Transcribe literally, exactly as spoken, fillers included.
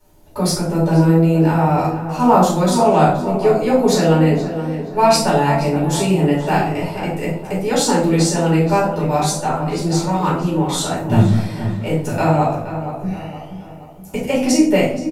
koska tota noin, niin, uh, halaus voisi olla joku sellainen vastalääke niin kuin siihen, että et, et, et jossain tulisi sellainen katto vastaan, esimerkiksi rahan himossa, että et, uh, et ehkä sitten